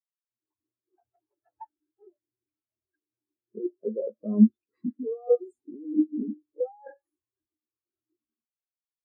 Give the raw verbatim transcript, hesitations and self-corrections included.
I got some.